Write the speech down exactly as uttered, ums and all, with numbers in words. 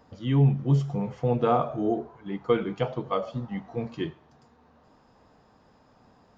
Guillaume Brouscon fonda au l'école de cartographie du Conquet.